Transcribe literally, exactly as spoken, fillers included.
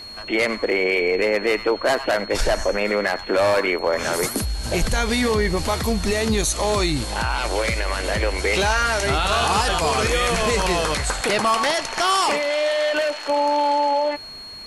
Siempre, desde tu casa, aunque sea ponerle una flor y bueno, ¿viste? Está vivo, mi papá cumple años hoy. Ah, bueno, mandale un beso. Claro. Ah, ¡ay, por Dios! ¡Qué momento! ¡Que los